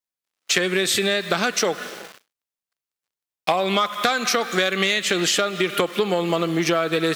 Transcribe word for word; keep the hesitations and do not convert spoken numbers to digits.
çevresine daha çok almaktan çok vermeye çalışan bir toplum olmanın mücadelesi